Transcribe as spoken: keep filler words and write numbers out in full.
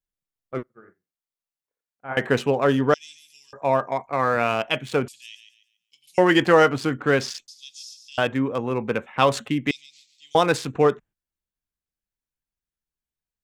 Agreed. All right, Chris. Well, are you ready for our our, our uh, episode today? Before we get to our episode, Chris, let's uh, do a little bit of housekeeping. If you want to support